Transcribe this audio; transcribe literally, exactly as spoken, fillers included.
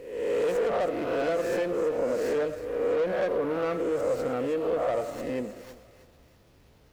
Este particular centro comercial cuenta con un amplio estacionamiento para sus miembros.